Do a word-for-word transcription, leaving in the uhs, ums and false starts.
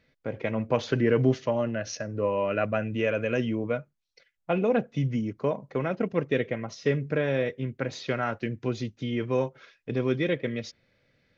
perché non posso dire Buffon essendo la bandiera della Juve. Allora ti dico che un altro portiere che m'ha sempre impressionato in positivo, e devo dire che mi è